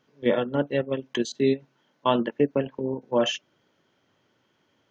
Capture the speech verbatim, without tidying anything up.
We are not able to see all the people who watched.